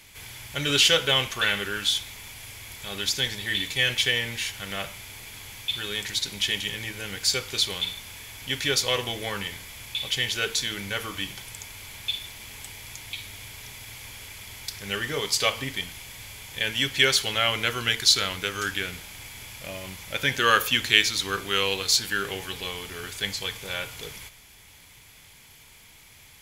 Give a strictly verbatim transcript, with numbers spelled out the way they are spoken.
Under the shutdown parameters, uh, there's things in here you can change. I'm not really interested in changing any of them except this one. U P S audible warning. I'll change that to never beep. And there we go, it stopped beeping. And the U P S will now never make a sound ever again. Um, I think there are a few cases where it will, a severe overload or things like that, but